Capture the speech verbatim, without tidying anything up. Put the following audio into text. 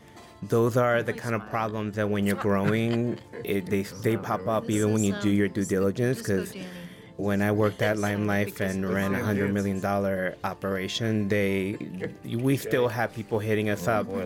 Those are the kind of problems that when you're growing, it, they they pop up even when you do your due diligence. Because when I worked at Lime Life and ran a hundred million dollar operation, they we still have people hitting us up.